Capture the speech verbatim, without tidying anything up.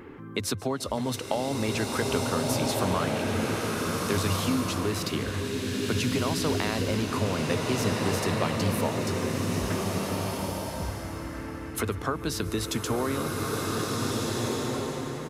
It supports almost all major cryptocurrencies for mining. There's a huge list here, but you can also add any coin that isn't listed by default. For the purpose of this tutorial,